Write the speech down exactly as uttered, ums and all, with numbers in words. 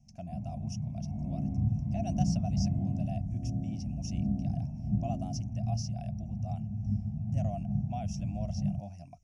kaneataan uskovaiset nuoret. Käydään tässä välissä kuuntelee yksi biisi musiikkia ja palataan sitten asiaan ja puhutaan Teron Maysle Morsian ohjelma